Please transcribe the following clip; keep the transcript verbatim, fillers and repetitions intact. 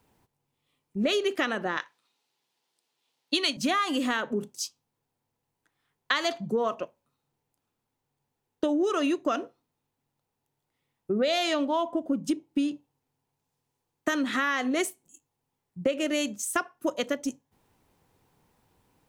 leydi Canada ina jaangi haa ɓurti alet gooto to wuro Yukon weeyo ngoo koko jippi tan haa lesɗi degereeji sappo e tati